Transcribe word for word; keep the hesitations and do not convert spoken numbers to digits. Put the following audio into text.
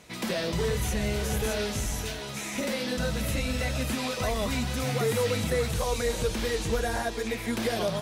that will change us. It ain't another team that can do it like uh, we do. They always say karma is a bitch. What'll happen if you get her?